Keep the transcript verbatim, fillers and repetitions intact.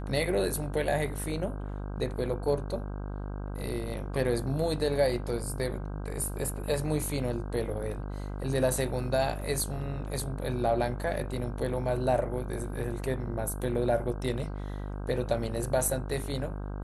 negro, es un pelaje fino, de pelo corto, eh, pero es muy delgadito, es, de, es, es, es muy fino el pelo. El, el de la segunda es un, es un, la blanca eh, tiene un pelo más largo, es, es el que más pelo largo tiene, pero también es bastante fino.